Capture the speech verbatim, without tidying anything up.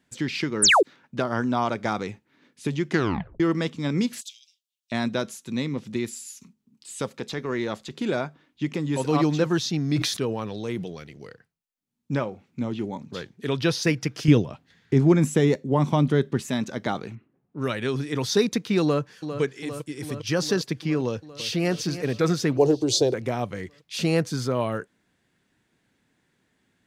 your sugars that are not agave. So you can, you're making a mixed, and that's the name of this subcategory of tequila. You can use. Although you'll never see mixto on a label anywhere. No, no, you won't. Right. It'll just say tequila. It wouldn't say one hundred percent agave. Right. It'll, it'll say tequila, but if, if it just says tequila, chances, and it doesn't say one hundred percent agave, chances are